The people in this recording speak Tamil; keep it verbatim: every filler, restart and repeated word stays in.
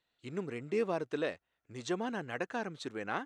இன்னும் ரெண்டே வாரத்துல நிஜமா நான் நடக்க ஆரம்பிச்சிருவேனா?